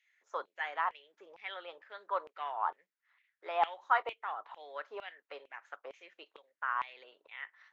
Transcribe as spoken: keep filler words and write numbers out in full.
สนใจด้านนี้จริง ๆ ให้เราเรียนเครื่องกลก่อน แล้วค่อยไปต่อโทที่มันเป็นแบบ specific ลงไป อะไรอย่างเงี้ย